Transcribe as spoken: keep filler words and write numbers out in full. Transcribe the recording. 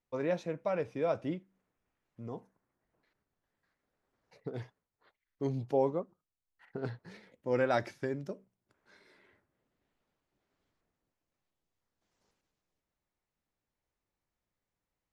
Podría ser parecido a ti, ¿no? Un poco, por el acento.